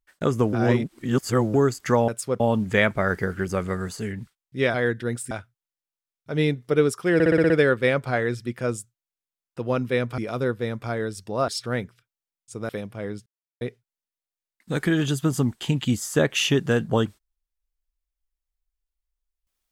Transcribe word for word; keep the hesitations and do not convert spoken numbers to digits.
That was the I, it's their worst draw that's what, on vampire characters I've ever seen. Yeah, higher drinks. Yeah. I mean, but it was clear that they were vampires because the one vampire, the other vampire's blood strength. So that vampires, right? That could have just been some kinky sex shit that like